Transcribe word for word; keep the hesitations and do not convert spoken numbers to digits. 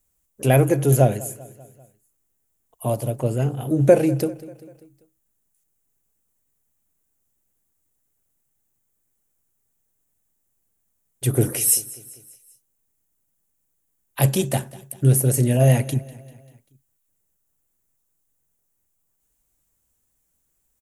Claro que tú sabes. Otra cosa, un perrito. Yo creo que sí. Akita, Nuestra Señora de Akita.